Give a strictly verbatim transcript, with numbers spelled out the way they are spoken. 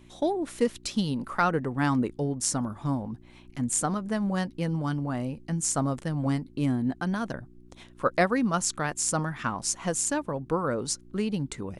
Whole fifteen crowded around the old summer home, and some of them went in one way and some of them went in another. For every muskrat summer house has several burrows leading to it.